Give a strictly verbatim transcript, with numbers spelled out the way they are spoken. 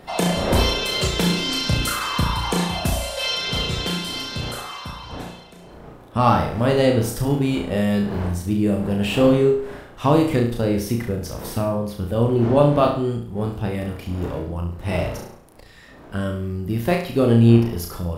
Hi, my name is Toby, and in this video I'm gonna show you how you can play a sequence of sounds with only one button, one piano key or one pad. Um, the effect you're gonna need is called